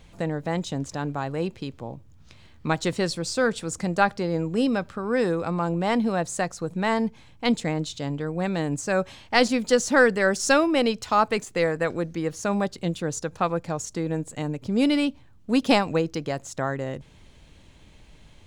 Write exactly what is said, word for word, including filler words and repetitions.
interventions done by lay people. Much of his research was conducted in Lima, Peru, among men who have sex with men and transgender women. So as you've just heard, there are so many topics there that would be of so much interest to public health students and the community. We can't wait to get started.